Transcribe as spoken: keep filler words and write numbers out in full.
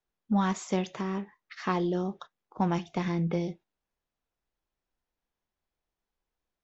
مؤثرتر، خلاق، کمک دهنده